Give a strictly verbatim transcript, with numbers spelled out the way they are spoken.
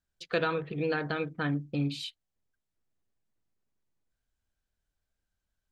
çıkaran bir filmlerden bir tanesiymiş.